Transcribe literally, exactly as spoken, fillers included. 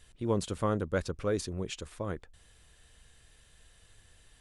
He wants to find a better place in which to fight.